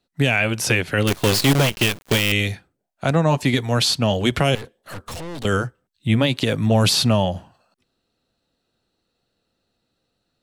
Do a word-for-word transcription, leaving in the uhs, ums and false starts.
Yeah, I would say fairly close. You might get way, I don't know if you get more snow. We probably are colder. You might get more snow.